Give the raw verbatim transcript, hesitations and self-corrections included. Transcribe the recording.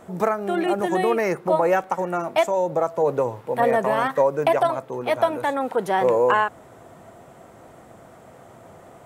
Sobrang ano ko doon eh, pumayat ako na et, sobra todo. Pumayat ako na todo, hindi ako makatulog. Etong tanong ko dyan, uh,